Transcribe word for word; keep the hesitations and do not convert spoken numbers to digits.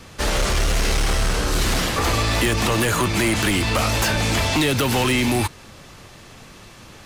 Je to nechutný prípad. Nedovolí mu